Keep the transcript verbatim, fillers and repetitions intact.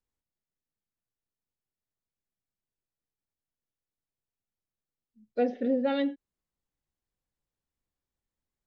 Pues precisamente